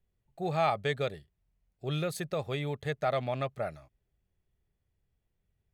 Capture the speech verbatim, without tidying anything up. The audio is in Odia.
ଅକୁହା ଆବେଗରେ, ଉଲ୍ଲସିତ ହୋଇଉଠେ ତା'ର ମନପ୍ରାଣ ।